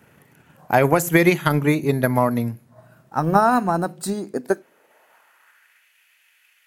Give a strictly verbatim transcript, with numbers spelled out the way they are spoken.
I was very hungry in the morning. Anga manapchi itak